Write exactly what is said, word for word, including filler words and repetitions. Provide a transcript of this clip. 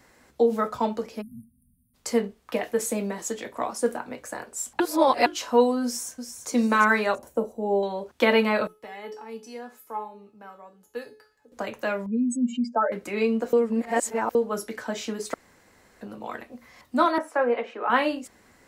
overcomplicate to get the same message across, if that makes sense. I chose to marry up the whole getting out of bed idea from Mel Robbins' book. Like, the reason she started doing the full was because she was struggling in the morning. Not necessarily an issue I